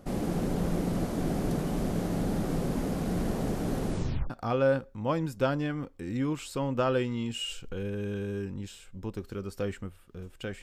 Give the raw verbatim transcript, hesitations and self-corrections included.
Ale moim zdaniem już są dalej niż, yy, niż buty, które dostaliśmy w, wcześniej.